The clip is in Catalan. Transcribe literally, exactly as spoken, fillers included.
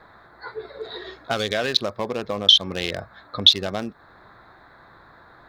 A vegades la pobra dona somreia, com si davant